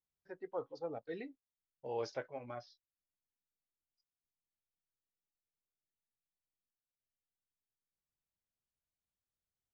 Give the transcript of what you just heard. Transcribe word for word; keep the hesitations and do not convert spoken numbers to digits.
ese tipo de cosas la peli? ¿O está como más?